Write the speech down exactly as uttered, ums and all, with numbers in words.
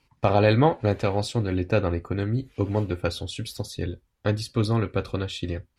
Parallèlement, l'intervention de l'État dans l'économie augmente de façon substantielle, indisposant le patronat chilien.